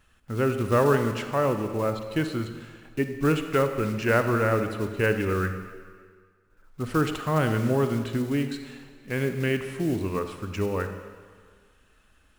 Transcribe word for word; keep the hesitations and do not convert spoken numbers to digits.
As I was devouring the child with last kisses, it brisked up and jabbered out its vocabulary. The first time in more than two weeks, and it made fools of us for joy.